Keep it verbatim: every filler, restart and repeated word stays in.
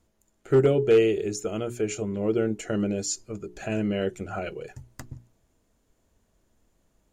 Prudhoe Bay is the unofficial northern terminus of the Pan American Highway.